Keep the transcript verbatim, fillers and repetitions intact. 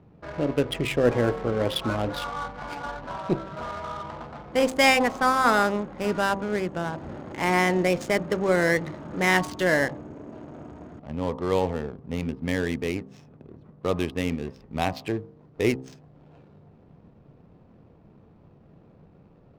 A little bit too short hair for us mods. They sang a song, Hey Baba Reba, and they said the word master. I know a girl, her name is Mary Bates. His brother's name is Master Bates.